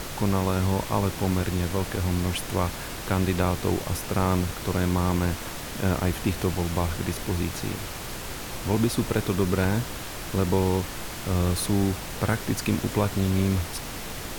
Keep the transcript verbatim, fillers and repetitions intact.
konalého, ale pomerne veľkého množstva kandidátov a strán, ktoré máme aj v týchto voľbách k dispozícii. Voľby sú preto dobré, lebo sú praktickým uplatnením